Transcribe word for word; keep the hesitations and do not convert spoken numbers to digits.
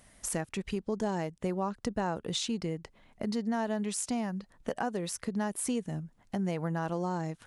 So after people died, they walked about as she did, and did not understand that others could not see them, and they were not alive.